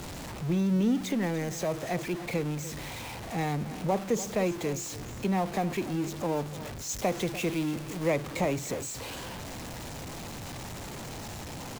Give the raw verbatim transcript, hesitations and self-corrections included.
We need to know as South Africans um, what the status in our country is of statutory rape cases.